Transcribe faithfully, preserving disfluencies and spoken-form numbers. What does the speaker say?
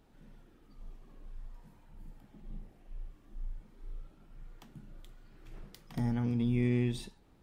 And I'm going to use